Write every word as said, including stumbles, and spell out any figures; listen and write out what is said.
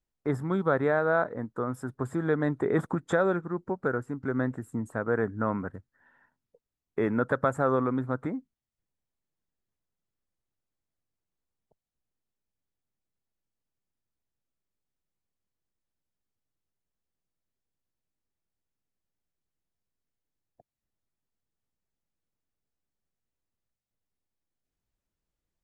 Es muy variada, entonces posiblemente he escuchado el grupo, pero simplemente sin saber el nombre. Eh, ¿no te ha pasado lo mismo a ti?